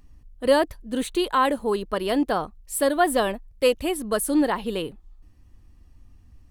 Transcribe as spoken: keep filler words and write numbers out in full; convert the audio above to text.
रथ दृष्टीआड होईपर्यंत सर्व जण तेथेच बसून राहिले.